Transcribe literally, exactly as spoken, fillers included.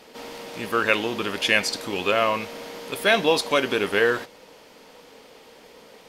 The inverter had a little bit of a chance to cool down. The fan blows quite a bit of air.